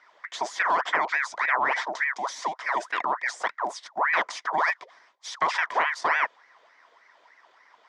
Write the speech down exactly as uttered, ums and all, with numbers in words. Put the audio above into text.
Consider counties that are recently D C case that will be sentenced or abstract special counsel.